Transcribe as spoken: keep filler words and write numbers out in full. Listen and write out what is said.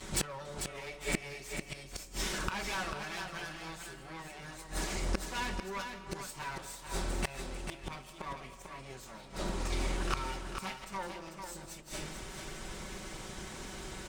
I got a landlord in Williams. This guy grew up in this house, and he was probably three years old. Uh, Tech told him since he